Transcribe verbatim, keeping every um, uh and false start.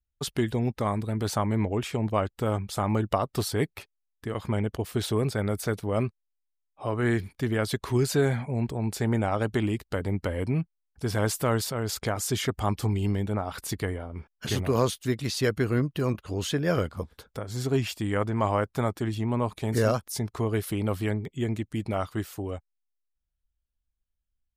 Ausbildung unter anderem bei Sami Molch und Walter Samuel Bartosek, die auch meine Professoren seinerzeit waren, habe ich diverse Kurse und, und Seminare belegt bei den beiden. Das heißt als, als klassische Pantomime in den achtziger Jahren. Also genau. Du hast wirklich sehr berühmte und große Lehrer gehabt. Das ist richtig, ja, die man heute natürlich immer noch kennt, ja. sind Koryphäen auf ihrem, ihrem Gebiet nach wie vor.